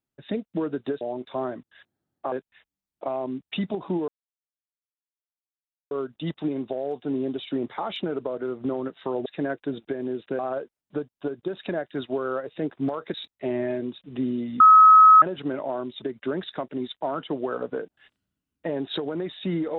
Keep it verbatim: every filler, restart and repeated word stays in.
I think where the dis- long time. Uh, um, people who are, are deeply involved in the industry and passionate about it have known it for a disconnect has been is that uh, the, the disconnect is where I think markets and the management arms, big drinks companies, aren't aware of it. And so when they see, oh,